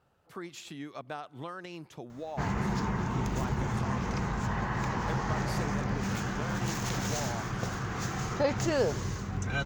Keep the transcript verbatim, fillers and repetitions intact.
preach to you about learning to walk like a conqueror. Everybody say that with me. Learning to walk. Turtle.